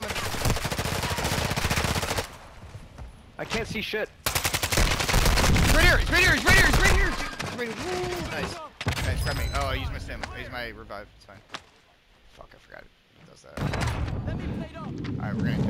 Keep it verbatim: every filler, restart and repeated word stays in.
I can't see shit. He's right here, he's right here, he's right here, he's right here! He's right here. Ooh, nice. Nice, grab me. Oh, I used my stim. I used my revive. It's fine. Fuck, I forgot it. He does that. Alright, we're gonna